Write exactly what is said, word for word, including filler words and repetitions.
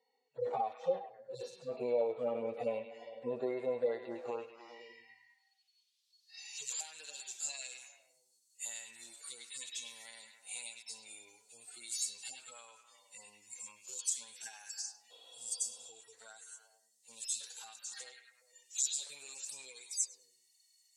your posture. Just making you overwhelming pain. And you're breathing very deeply. You find it as you play, and you create tension in your hands, and you increase in tempo, and you become blistering fast. And you seem to hold your breath, and you seem to concentrate. Just looking to lift weights.